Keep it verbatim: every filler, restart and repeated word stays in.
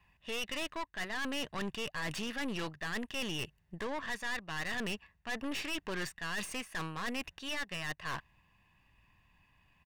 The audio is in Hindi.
हेगड़े को कला में उनके आजीवन योगदान के लिए दो हज़ार बारह में पद्मश्री पुरस्कार से सम्मानित किया गया था।